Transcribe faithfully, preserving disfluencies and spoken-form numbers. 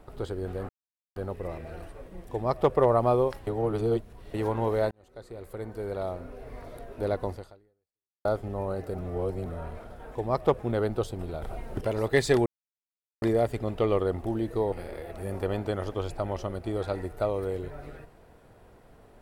Actos evidentemente no programados. Como acto programado, como les digo, llevo nueve años casi al frente de la, de la concejalía de seguridad, no he tenido ni nada. Como acto, un evento similar. Para lo que es seguridad y control de orden público, evidentemente nosotros estamos sometidos al dictado del